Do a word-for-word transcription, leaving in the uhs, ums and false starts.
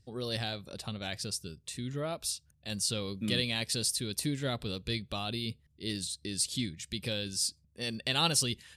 really have a ton of access to two drops. And so mm. getting access to a two drop with a big body is is huge because and and honestly,